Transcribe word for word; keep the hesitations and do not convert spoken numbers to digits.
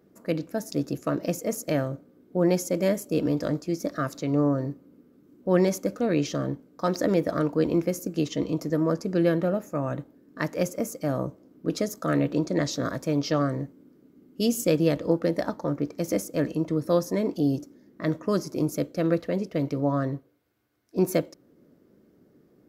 credit facility from S S L, Holness said in a statement on Tuesday afternoon. Holness' declaration comes amid the ongoing investigation into the multi-billion dollar fraud at S S L, which has garnered international attention. He said he had opened the account with S S L in two thousand eight and closed it in September twenty twenty-one. In September,